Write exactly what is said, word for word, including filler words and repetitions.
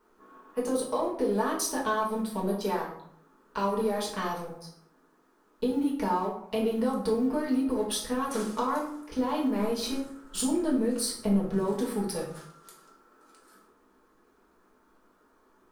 Het was ook de laatste avond van het jaar, oudejaarsavond. In die kou en in dat donker liep er op straat een arm, klein meisje zonder muts en op blote voeten.